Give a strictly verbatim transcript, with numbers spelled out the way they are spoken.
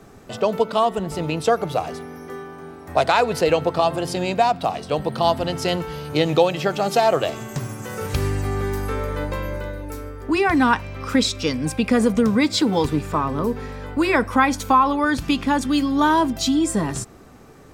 Don't put confidence in being circumcised. Like I would say, don't put confidence in being baptized. Don't put confidence in, in going to church on Saturday. We are not Christians because of the rituals we follow. We are Christ followers because we love Jesus.